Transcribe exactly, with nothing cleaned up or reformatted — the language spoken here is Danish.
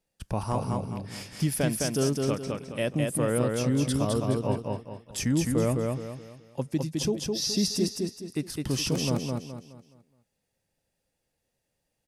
på havnen. De fandt sted klokken atten fyrre, tyve tredive og tyve fyrre. Og ved de to sidste eksplosioner